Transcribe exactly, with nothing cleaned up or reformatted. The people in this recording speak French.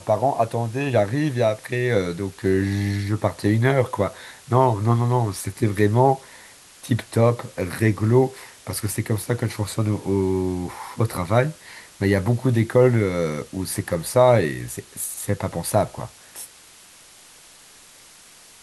Parents, attendez, j'arrive et après, euh, donc euh, je partais une heure, quoi. Non, non, non, non, c'était vraiment tip-top, réglo, parce que c'est comme ça que je fonctionne au, au- au travail. Mais il y a beaucoup d'écoles euh, où c'est comme ça et c'est c'est pas pensable, quoi.